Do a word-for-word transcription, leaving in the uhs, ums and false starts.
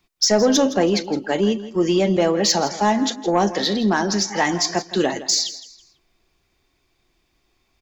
Segons el país conquerit, podien veure's elefants o altres animals estranys capturats.